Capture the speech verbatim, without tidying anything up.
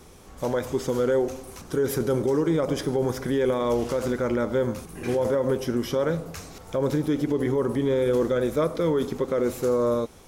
Am mai spus-o mereu, trebuie să dăm goluri. Atunci când vom înscrie la ocaziile care le avem, vom avea meciuri ușoare. Am întâlnit o echipă Bihor bine organizată, o echipă care să